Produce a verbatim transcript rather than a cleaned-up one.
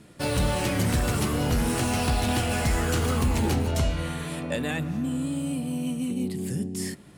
And I need